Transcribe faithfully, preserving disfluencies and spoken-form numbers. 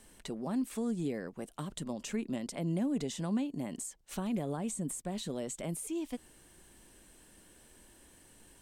to one full year with optimal treatment and no additional maintenance. Find a licensed specialist and see if it...